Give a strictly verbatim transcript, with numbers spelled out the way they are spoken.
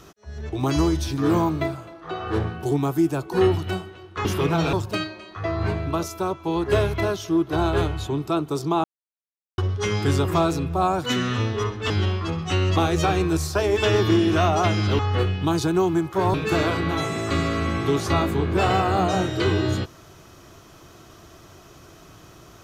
Uma noite longa, por uma vida curta, estou na porta, basta poder te ajudar. São tantas mágoas que já fazem parte, mas ainda sei me virar. Mas já não me importa dos afogados.